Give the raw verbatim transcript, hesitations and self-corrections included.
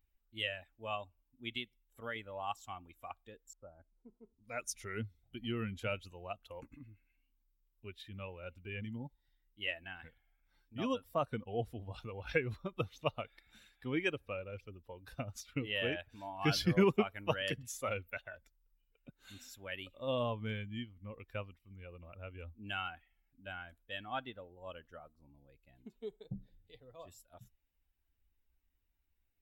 Yeah, well, we did three the last time we fucked it, so... That's true, but you were in charge of the laptop, which you're not allowed to be anymore. Yeah, no. Yeah. You look the... fucking awful, by the way. What the fuck? Can we get a photo for the podcast real yeah, quick? Yeah, my eyes are all fucking, fucking red. So bad. And sweaty. Oh, man, you've not recovered from the other night, have you? No, no. Ben, I did a lot of drugs on the weekend. Yeah, right. Just, uh,